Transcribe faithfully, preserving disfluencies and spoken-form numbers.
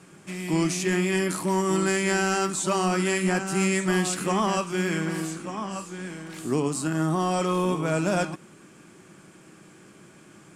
گوشه خونه همسایه یتیمش خوابه، روزه ها رو بلد